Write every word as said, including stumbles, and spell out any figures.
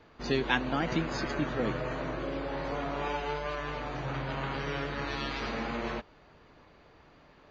to and nineteen sixty-three.